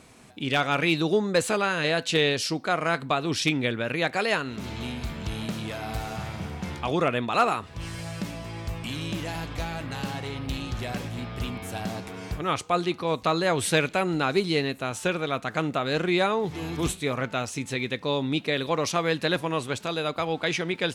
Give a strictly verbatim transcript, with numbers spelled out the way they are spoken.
Iragarri dugun bezala E H Sukarrak badu single berria kalean. Agurraren balada. Iraganaren ilargi printzak. Bueno, aspaldiko talde hau zertan nabilen eta zer dela ta kanta berri hau. Guzti horretaz hitz egiteko Mikel Gorosabel telefonoz bestalde daukagu. Kaixo Mikel.